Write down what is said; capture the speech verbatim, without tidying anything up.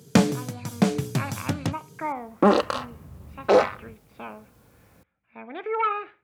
let go. Sesame Street, so uh, whenever you want to